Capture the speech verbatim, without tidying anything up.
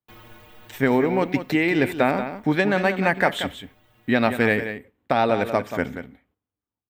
θεωρούμε ότι καίει λεφτά που δεν είναι ανάγκη να κάψει για να φέρει τα άλλα λεφτά που φέρνει.